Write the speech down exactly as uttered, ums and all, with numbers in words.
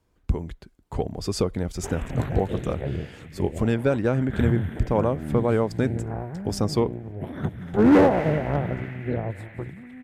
punkt com och så söker ni efter Snett bakåt där. Så får ni välja hur mycket ni vill betala för varje avsnitt och sen så